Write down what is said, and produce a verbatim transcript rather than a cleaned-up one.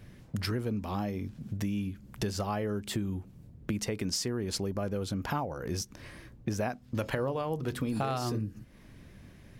driven by the desire to be taken seriously by those in power. Is is that the parallel between this um, and...